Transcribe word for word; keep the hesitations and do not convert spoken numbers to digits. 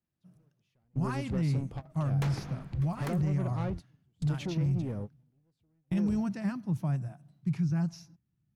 why they are messed up, why they are not changing. And we want to amplify that because that's